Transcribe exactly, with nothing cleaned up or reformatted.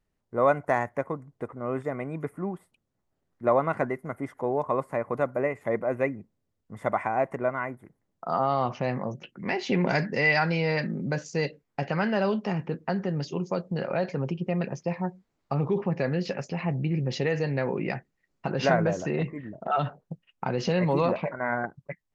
لو انت هتاخد التكنولوجيا مني بفلوس، لو انا خليت مفيش قوة خلاص هياخدها ببلاش، هيبقى زيي، مش هبقى حققت اللي انا عايزه. اه فاهم قصدك، ماشي م- أد- يعني بس اتمنى لو انت هتبقى انت المسؤول في وقت من الاوقات لما تيجي تعمل اسلحه، ارجوك ما تعملش اسلحه تبيد البشريه زي النووي يعني. لا علشان لا بس لا ايه، اكيد لا. اه علشان اكيد الموضوع لا. ح... انا